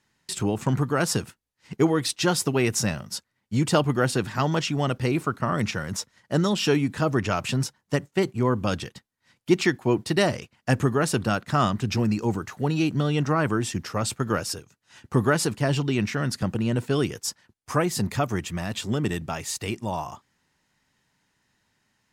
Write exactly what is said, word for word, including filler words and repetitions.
tool from Progressive. It works just the way it sounds. You tell Progressive how much you want to pay for car insurance, and they'll show you coverage options that fit your budget. Get your quote today at Progressive dot com to join the over twenty-eight million drivers who trust Progressive. Progressive Casualty Insurance Company and Affiliates. Price and coverage match limited by state law.